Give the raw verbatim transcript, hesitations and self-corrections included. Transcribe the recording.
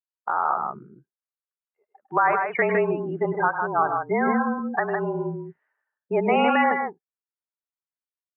um, live streaming, even talking on Zoom. I mean, you name it,